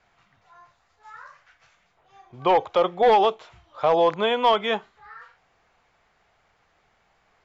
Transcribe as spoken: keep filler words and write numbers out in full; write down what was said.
Доктор Голод. Холодные ноги.